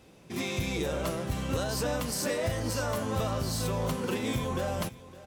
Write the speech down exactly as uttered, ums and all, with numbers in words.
Dia, les encens amb el somriure.